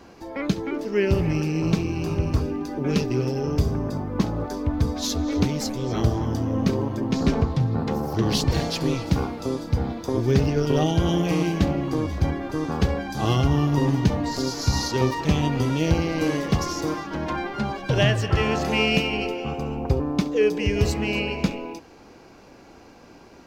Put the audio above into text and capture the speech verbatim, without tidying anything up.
Thrill me with your so graceful arms. First touch me with your longing arms, so tenderness that seduce me, abuse me.